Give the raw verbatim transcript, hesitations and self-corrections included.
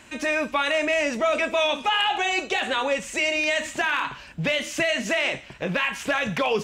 To find him is broken for fabric gas. Now it's city and star. This is it. That's the ghost.